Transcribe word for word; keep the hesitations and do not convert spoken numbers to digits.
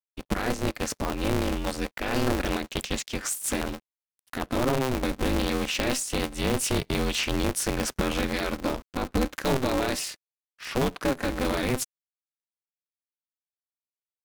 и праздник исполнения музыкально-драматических сцен, в котором бы приняли участие дети и ученицы госпожи Вердо. Попытка удалась. Шутка, как говорится,